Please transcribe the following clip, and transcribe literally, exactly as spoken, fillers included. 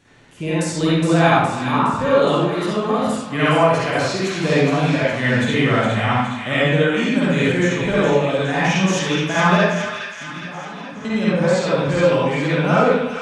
Can't sleep without My Pillow is a must. You know what? It's got a sixty-day money-back guarantee right now, and they're even the official pillow of the National Sleep Foundation. Premium best-selling pillow. You get another